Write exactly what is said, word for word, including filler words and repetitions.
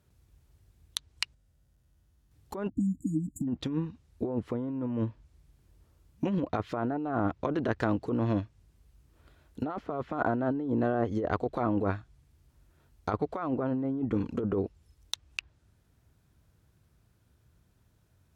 Kɔntene tuntum wɔ mfonin no mu. Muhu afraba a ɔdeda kanko no ho. N'afaafa anan no nyinaa yɛ akokɔangua. Akokɔangua no n'enyi dum dodow.